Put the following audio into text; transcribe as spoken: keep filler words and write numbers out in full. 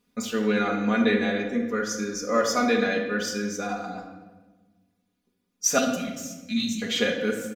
Monster win on Monday night, I think, versus or Sunday night versus uh, Celtics, and he's like, "Shit, this